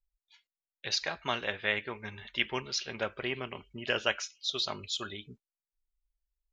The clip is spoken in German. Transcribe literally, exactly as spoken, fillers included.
Es gab mal Erwägungen, die Bundesländer Bremen und Niedersachsen zusammenzulegen.